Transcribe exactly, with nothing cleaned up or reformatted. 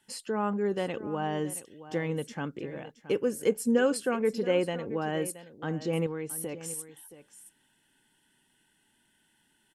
stronger than it was during the Trump era. It was, it's no stronger today than it was on January sixth.